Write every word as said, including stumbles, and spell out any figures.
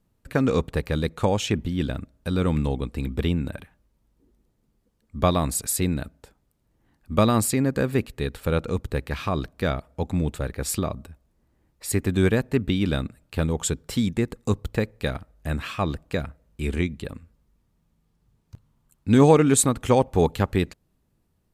kan du upptäcka läckage i bilen eller om någonting brinner. Balanssinnet. Balanssinnet är viktigt för att upptäcka halka och motverka sladd. Sitter du rätt i bilen kan du också tidigt upptäcka en halka i ryggen. Nu har du lyssnat klart på kapitel